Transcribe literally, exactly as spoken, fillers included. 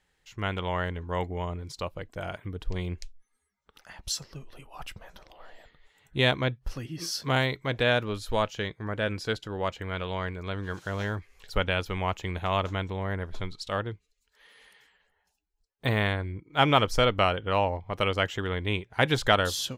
Mandalorian and Rogue One and stuff like that in between. Absolutely watch Mandalorian. Yeah, my please. My my dad was watching, or my dad and sister were watching Mandalorian in the living room earlier because my dad's been watching the hell out of Mandalorian ever since it started. And I'm not upset about it at all. I thought it was actually really neat. I just gotta, so,